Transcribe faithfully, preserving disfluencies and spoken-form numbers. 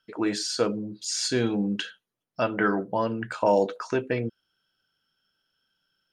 likely subsumed under one called clipping